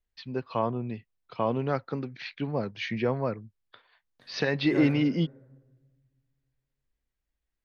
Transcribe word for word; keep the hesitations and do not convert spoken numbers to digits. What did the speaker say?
Şimdi Kanuni. Kanuni hakkında bir fikrin var, düşüncen var mı? Sence en iyi ilk Yani